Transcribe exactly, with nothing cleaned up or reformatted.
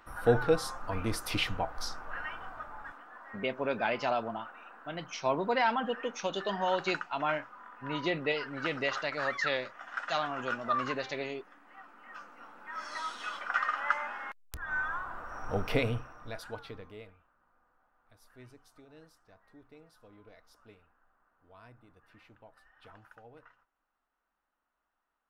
focus on this tissue box. বেপরোয়া গাড়ি চালাবো না, মানে সর্বোপরি আমার যতটুকু সচেতন হওয়া উচিত আমার নিজের নিজের দেশটাকে হচ্ছে চালানোর জন্য বা নিজের দেশটাকে। Okay, let's watch it again. As physics students, there are two things for you to explain. Why did the tissue box jump forward?